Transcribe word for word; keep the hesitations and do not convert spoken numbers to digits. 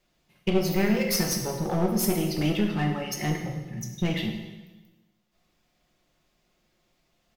It is very accessible to all the city's major highways and public transportation.